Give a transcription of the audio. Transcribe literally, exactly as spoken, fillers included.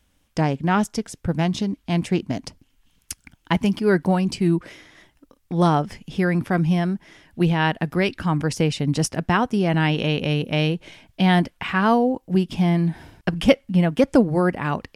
diagnostics, prevention, and treatment. I think you are going to love hearing from him. We had a great conversation just about the N I A A A and how we can get, you know, get the word out